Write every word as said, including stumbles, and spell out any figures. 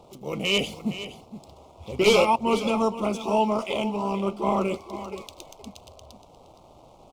Bunny. Because I almost never press home or anvil on recording.